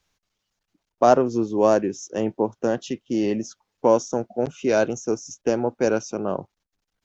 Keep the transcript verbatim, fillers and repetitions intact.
Para os usuários, é importante que eles possam confiar em seu sistema operacional.